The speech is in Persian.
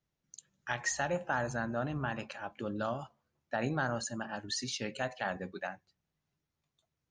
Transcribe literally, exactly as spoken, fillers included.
اکثر فرزندان ملک عبدالله در این مراسم عروسی شرکت کرده بودند.